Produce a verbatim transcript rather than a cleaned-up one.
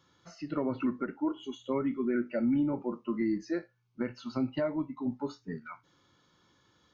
Si trova sul percorso storico del Cammino Portoghese verso Santiago di Compostela.